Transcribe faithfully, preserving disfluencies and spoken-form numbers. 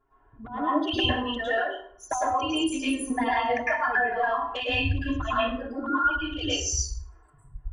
One kilometer southeast is Nayaka Aradam, and to find the good market place.